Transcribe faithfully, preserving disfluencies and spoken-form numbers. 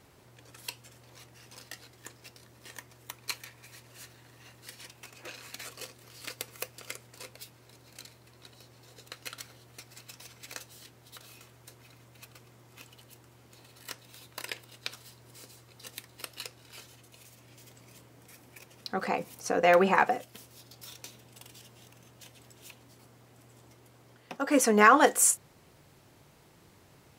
Okay, so there we have it. Okay, so now let's